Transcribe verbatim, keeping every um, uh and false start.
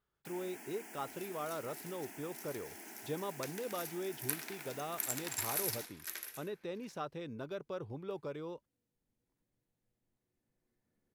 શત્રુએ એક કાતરીવાળા રથનો ઉપયોગ કર્યો, જેમાં બંને બાજુએ ઝૂલતી ગદા અને ધારો હતી અને તેની સાથે નગર પર હુમલો કર્યો.